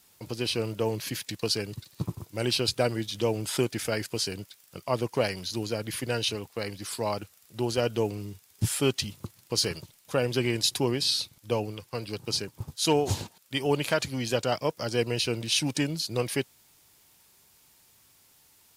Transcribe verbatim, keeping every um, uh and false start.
possession down fifty percent, malicious damage down thirty-five percent, and other crimes, those are the financial crimes, the fraud, those are down thirty percent. Crimes against tourists down one hundred percent. So the only categories that are up, as I mentioned, the shootings, non-fatal